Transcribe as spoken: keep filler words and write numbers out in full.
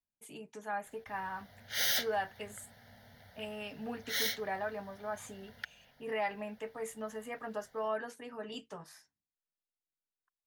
y tú sabes que cada ciudad es eh, multicultural, hablemoslo así, y realmente, pues no sé si de pronto has probado los frijolitos.